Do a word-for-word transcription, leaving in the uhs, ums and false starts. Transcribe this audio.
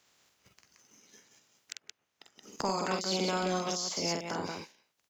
город зеленого цвета